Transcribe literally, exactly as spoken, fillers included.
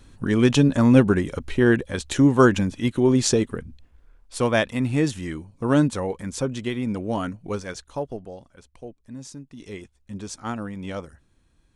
religion and liberty appeared as two virgins equally sacred, so that in his view, Lorenzo in subjugating the one was as culpable as Pope Innocent the Eighth in dishonoring the other.